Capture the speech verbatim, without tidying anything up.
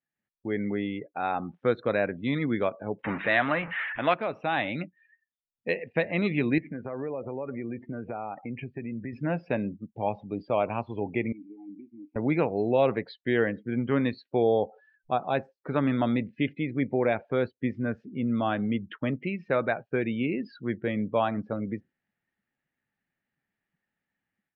when we um, first got out of uni. We got help from family. And like I was saying, for any of your listeners, I realise a lot of your listeners are interested in business and possibly side hustles or getting into their own business. So we got a lot of experience. We've been doing this for, I because I'm in my mid-fifties, we bought our first business in my mid-twenties, so about thirty years. We've been buying and selling business.